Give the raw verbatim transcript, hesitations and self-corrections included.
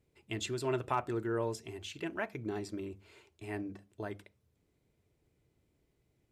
And she was one of the popular girls, and she didn't recognize me. And like,